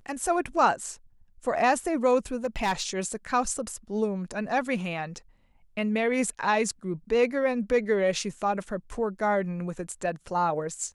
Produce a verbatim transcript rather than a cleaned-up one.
And so it was, for as they rode through the pastures the cowslips bloomed on every hand, and Mary's eyes grew bigger and bigger as she thought of her poor garden with its dead flowers.